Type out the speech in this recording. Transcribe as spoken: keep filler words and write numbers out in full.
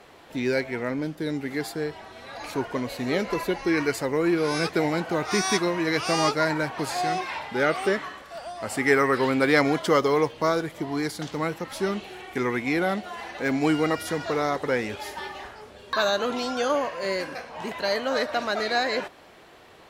Actividad que realmente enriquece sus conocimientos, ¿cierto? Y el desarrollo en este momento artístico, ya que estamos acá en la exposición de arte. Así que lo recomendaría mucho a todos los padres que pudiesen tomar esta opción, que lo requieran. Es muy buena opción para, para ellos. Para los niños, eh, distraerlos de esta manera es